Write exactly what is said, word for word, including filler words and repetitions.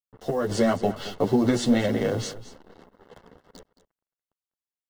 poor example of who this man is.